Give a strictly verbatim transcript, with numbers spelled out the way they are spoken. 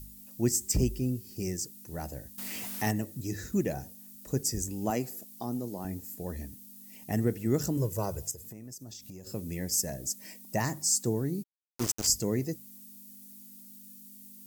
was taking his brother. And Yehuda puts his life on the line for him. And Rabbi Yerucham Levavitz, the famous Mashgiach of Mir, says that story is the story that